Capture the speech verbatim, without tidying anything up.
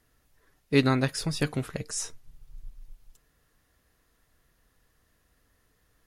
et d'un accent circonflexe.